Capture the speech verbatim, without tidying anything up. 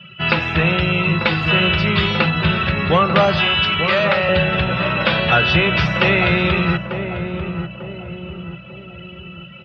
Sempre sente quando a gente quer, a gente sente.